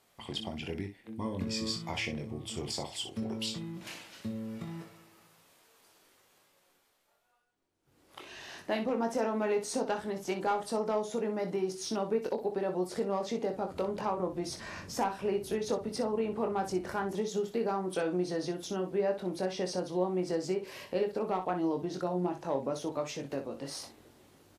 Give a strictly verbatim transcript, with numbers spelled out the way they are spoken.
ახლის ფანჯრები მამამისის აშენებულ ძველ სახლს უყურებს. და ინფორმაცია, რომელიც ცოტა ხნის წინ გავრცელდა უსური მედიის ცნობით, ოკუპირებულ ცხინვალში დე-ფაქტო მთავრობის სახლი იწვის. ოფიციალური ინფორმაციით ხანძრის ზუსტი გამოწვევის მიზეზი უცნობია, თუმცა შესაძლოა მიზეზი ელექტროგაყვანილობის გაუმართავობას უკავშირდებოდეს.